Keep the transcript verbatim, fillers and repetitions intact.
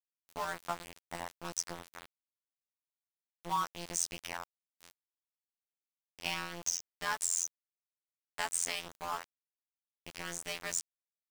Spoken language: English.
horrified at what's going on. Want me to speak out. And that's, that's saying a lot, because they risk